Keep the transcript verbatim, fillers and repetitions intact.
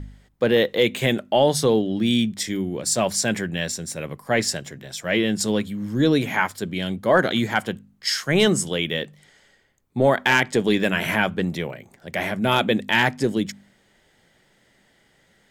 but it, it can also lead to a self-centeredness instead of a Christ-centeredness, right? And so like you really have to be on guard. You have to translate it more actively than I have been doing. Like I have not been actively